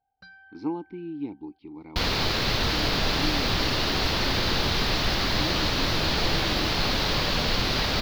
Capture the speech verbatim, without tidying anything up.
Золотые яблоки воровали.